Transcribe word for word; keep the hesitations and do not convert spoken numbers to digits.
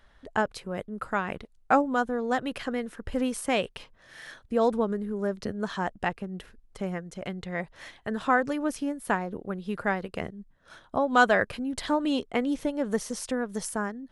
up to it and cried, "Oh, mother, let me come in for pity's sake." The old woman who lived in the hut beckoned to him to enter, and hardly was he inside when he cried again, "Oh, mother, can you tell me anything of the sister of the sun?"